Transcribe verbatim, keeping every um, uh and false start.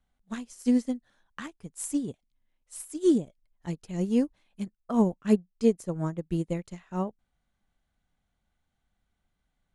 Why, Susan, I could see it, see it, I tell you, and oh, I did so want to be there to help.